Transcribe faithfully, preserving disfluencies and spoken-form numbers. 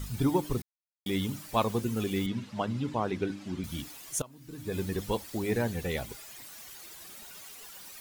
ധ്രുവപ്രദേശങ്ങളിലെയും പർവ്വതങ്ങളിലെയും മഞ്ഞുപാളികൾ ഉരുകി സമുദ്ര ജലനിരപ്പ് ഉയരാനിടയാകും.